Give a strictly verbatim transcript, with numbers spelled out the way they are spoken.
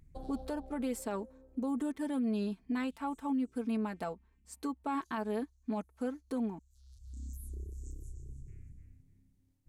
उत्तर प्रदेशआव बौद्ध धोरोमनि नायथाव थावनिफोरनि मादाव स्तूपा आरो मठफोर दङ।